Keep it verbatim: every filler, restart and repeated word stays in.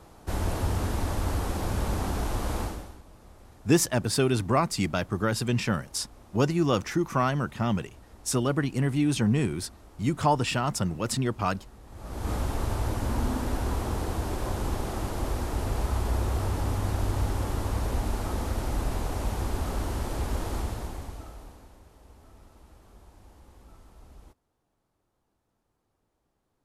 This episode is brought to you by Progressive Insurance. Whether you love true crime or comedy, celebrity interviews or news, you call the shots on what's in your podcast.